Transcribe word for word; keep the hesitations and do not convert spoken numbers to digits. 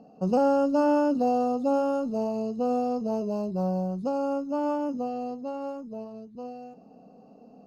La la la la la la la la la la la la la la la.